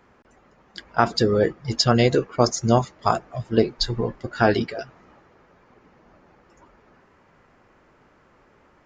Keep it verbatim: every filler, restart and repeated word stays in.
Afterward, the tornado crossed the north part of Lake Tohopekaliga.